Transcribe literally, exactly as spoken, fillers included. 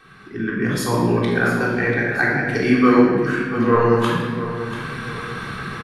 اللي بيحصل له والكلام ده، فهي كانت حاجة كئيبة و ودراما.